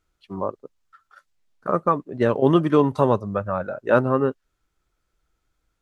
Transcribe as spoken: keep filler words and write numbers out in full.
Kim vardı? Kankam yani onu bile unutamadım ben hala. Yani hani